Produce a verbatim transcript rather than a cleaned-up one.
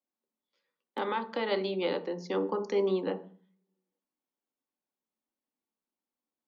La máscara alivia la tensión contenida